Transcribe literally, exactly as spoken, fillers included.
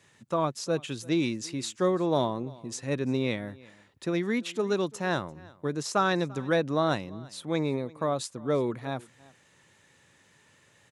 Thoughts such as these he strode along, his head in the air, till he reached a little town, where the sign of the Red Lion, swinging across the road half